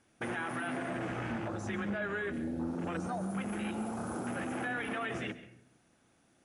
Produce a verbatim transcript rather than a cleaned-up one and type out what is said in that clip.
The camera, obviously with no roof, well it's not windy, but it's very noisy.